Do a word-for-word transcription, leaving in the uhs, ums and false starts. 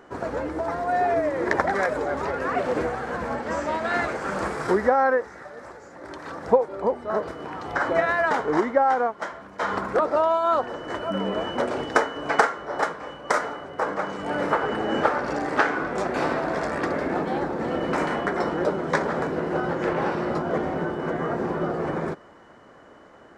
We got it. Oh, oh, oh. We got her. We got her. Go, Paul.